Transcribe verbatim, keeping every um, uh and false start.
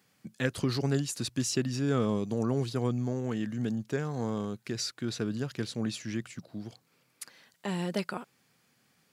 Être journaliste spécialisé euh, dans l'environnement et l'humanitaire, euh, qu'est-ce que ça veut dire? Quels sont les sujets que tu couvres? euh, D'accord.